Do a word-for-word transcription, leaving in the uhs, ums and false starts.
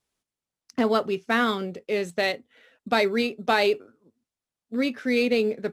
And what we found is that by re by recreating the